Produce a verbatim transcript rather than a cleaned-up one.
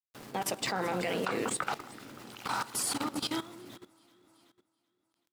That's a term I'm going to use. So yum.